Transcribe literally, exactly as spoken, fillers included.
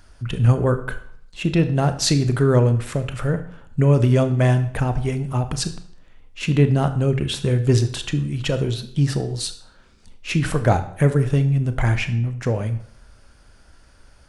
Did not work. She did not see the girl in front of her, nor the young man copying opposite. She did not notice their visits to each other's easels. She forgot everything in the passion of drawing.